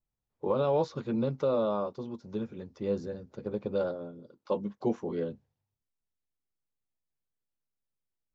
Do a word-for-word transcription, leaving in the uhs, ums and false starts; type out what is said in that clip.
وانا واثق ان انت هتظبط الدنيا في الامتياز، يعني انت كده كده طبيب كفو يعني.